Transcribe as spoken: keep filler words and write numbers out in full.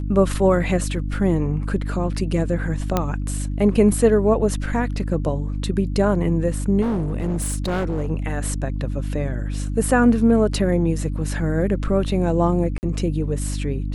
Before Hester Prynne could call together her thoughts and consider what was practicable to be done in this new and startling aspect of affairs, the sound of military music was heard approaching along a contiguous street.